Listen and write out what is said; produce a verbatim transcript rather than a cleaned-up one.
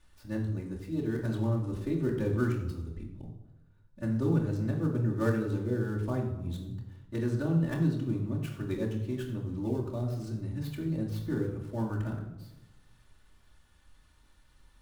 Incidentally, the theatre is one of the favourite diversions of the people, and though it has never been regarded as a very refined amusement, it has done and is doing much for the education of the lower classes in the history and spirit of former times.